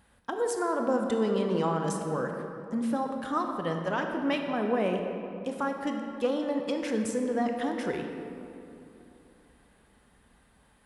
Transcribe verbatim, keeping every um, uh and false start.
I was not above doing any honest work, and felt confident that I could make my way if I could gain an entrance into that country.